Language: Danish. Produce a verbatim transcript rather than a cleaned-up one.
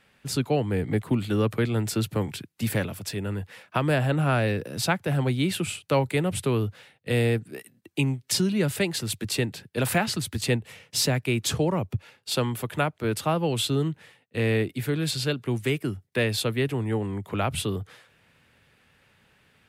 altid går med, med kultledere på et eller andet tidspunkt, de falder for tænderne. Ham her, han har sagt, at han var Jesus, der var genopstået. Øh, en tidligere fængselsbetjent, eller færdselsbetjent, Sergej Torop, som for knap tredive år siden, øh, ifølge sig selv blev vækket, da Sovjetunionen kollapsede.